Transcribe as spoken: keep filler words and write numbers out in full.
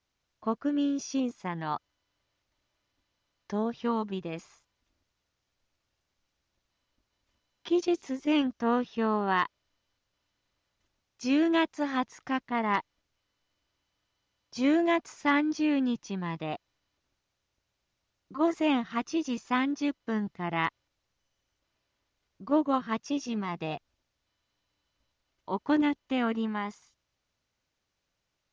国民審査の投票日です。期日前投票はじゅうがつはつかからじゅうがつさんじゅうにちまでごぜんはちじさんじゅっぷんからごごはちじまで行っております。